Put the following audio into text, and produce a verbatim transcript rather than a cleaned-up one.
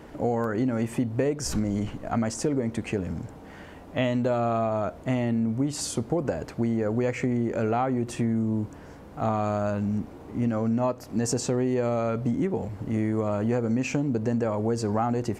Or, you know, if he begs me, am I still going to kill him? And, uh, and we support that. We, uh, we actually allow you to, uh, you know, not necessarily uh, be evil. You, uh, you have a mission, but then there are ways around it. If